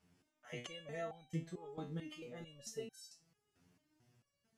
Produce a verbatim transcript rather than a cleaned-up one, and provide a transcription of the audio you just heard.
I came here wanting to avoid making any mistakes.